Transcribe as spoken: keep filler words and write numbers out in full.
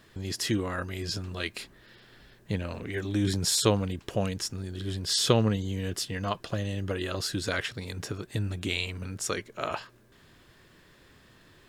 these two armies, and like, you know, you're losing so many points and you're losing so many units, and you're not playing anybody else who's actually into the, in the game, and it's like, uh